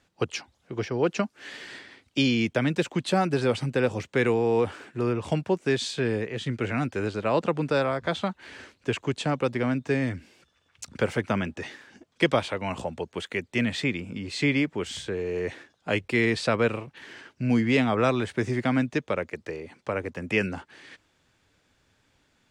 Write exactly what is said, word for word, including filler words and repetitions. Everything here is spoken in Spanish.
ocho, Echo Show ocho. Y también te escucha desde bastante lejos, pero lo del HomePod es, eh, es impresionante. Desde la otra punta de la casa te escucha prácticamente perfectamente. ¿Qué pasa con el HomePod? Pues que tiene Siri, y Siri pues eh, hay que saber muy bien hablarle específicamente para que te, para que te entienda.